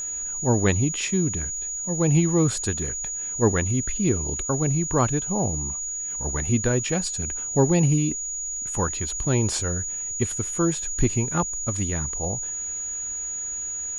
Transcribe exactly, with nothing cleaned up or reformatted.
or when he chewed it, or when he roasted it, or when he peeled, or when he brought it home, or when he digested, or when he... For 'tis plain, sir, if the first picking up of the apple